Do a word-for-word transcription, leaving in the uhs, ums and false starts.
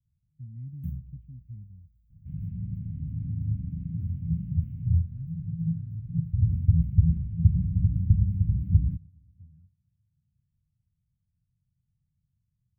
and maybe at our kitchen table.